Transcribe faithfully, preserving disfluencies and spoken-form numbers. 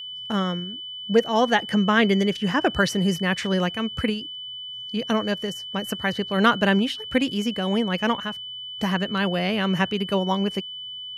um, with all of that combined, and then if you have a person who's naturally like, I'm pretty, I don't know if this might surprise people or not, but I'm usually pretty easygoing. Like I don't have to have it my way. I'm happy to go along with the